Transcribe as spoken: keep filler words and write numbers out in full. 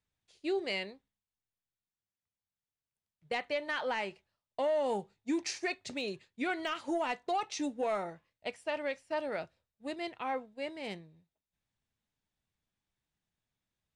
human that they're not like, oh, you tricked me. You're not who I thought you were, et cetera, et cetera. Women are women.